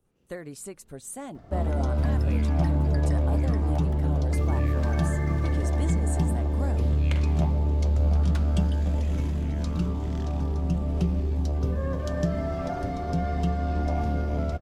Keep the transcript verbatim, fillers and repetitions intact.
thirty-six percent better on average compared to other leading commerce platforms. Because businesses that grow